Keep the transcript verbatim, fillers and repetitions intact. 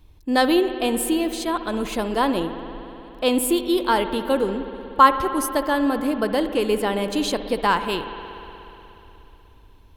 नवीन एनसीएफच्या अनुषंगाने एनसीईआरटीकडून पाठ्यपुस्तकांमध्ये बदल केले जाण्याची शक्यता आहे.